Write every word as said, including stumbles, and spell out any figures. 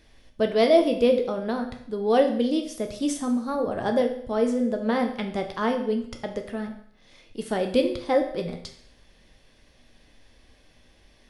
But whether he did or not, the world believes that he somehow or other poisoned the man and that I winked at the crime. If I didn't help in it,